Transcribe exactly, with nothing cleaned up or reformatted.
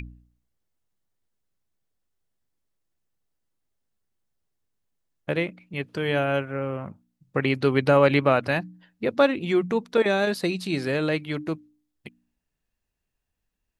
अरे ये तो यार अ, बड़ी दुविधा वाली बात है। ये पर यूट्यूब तो यार सही चीज़ है, लाइक यूट्यूब।